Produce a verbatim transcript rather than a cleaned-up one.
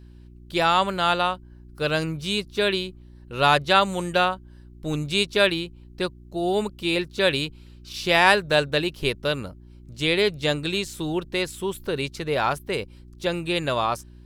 क्याम नाला, करंजी झड़ी, राजामुंडा, पुंजी झड़ी ते कोमकेल झड़ी शैल दलदली खेतर न जेह्‌ड़े जंगली सूर ते सुस्त रिच्छ दे आस्तै चंगे नवास न।